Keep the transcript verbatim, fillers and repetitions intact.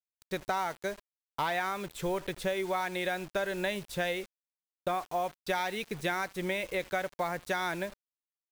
दक्षताक आयाम छोट छै वा निरंतर नहि छै तऽ औपचारिक जांच में एकर पहचान